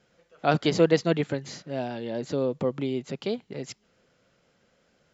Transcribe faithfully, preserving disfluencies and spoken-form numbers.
Okay, so there's no difference. Yeah, yeah. So probably it's okay. It's